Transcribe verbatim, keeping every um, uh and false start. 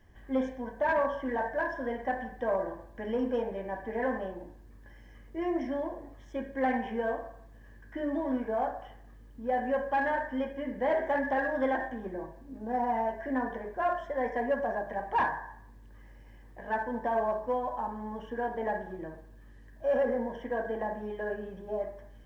Le spurtarono sulla piazza del Capitolo per le vendre naturellement. Un jour, se plaignait qu'une moulirotte gli aveva panat le più belle pantaloni della pilo, ma qu'un autre cop se la savia pas attrapare. Raccontava a monsieur de la ville. Et le monsieur de la ville, il dit,